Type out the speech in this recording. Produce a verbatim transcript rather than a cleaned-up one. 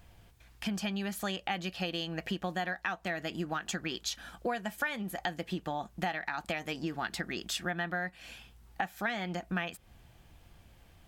continuously educating the people that are out there that you want to reach, or the friends of the people that are out there that you want to reach. Remember, a friend might